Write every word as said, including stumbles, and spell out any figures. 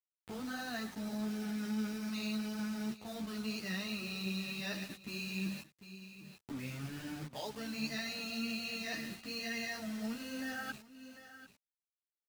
من قبل أن يأتي من قبل أن يأتي يوم لا